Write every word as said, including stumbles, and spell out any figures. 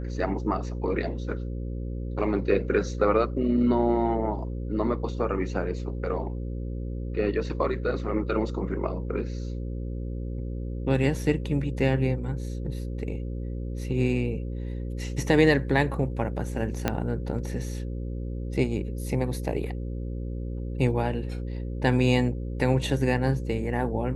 que seamos más, podríamos ser solamente tres. La verdad no, no me he puesto a revisar eso, pero que yo sepa ahorita solamente lo hemos confirmado tres. Podría ser que invite a alguien más. Este, sí, sí está bien el plan como para pasar el sábado, entonces sí, sí me gustaría. Igual, también tengo muchas ganas de ir a Walmart